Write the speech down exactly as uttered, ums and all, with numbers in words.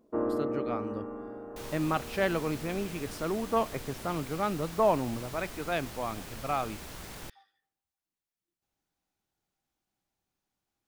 sta giocando. E Marcello con i suoi amici, che saluto, e che stanno giocando a Donum da parecchio tempo anche, bravi.